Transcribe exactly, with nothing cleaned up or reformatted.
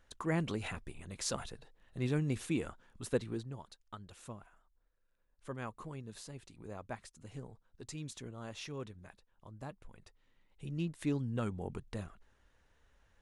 grandly happy and excited, and his only fear was that he was not under fire. From our coign of safety with our backs to the hill, the teamster and I assured him that, on that point, he need feel no morbid doubt.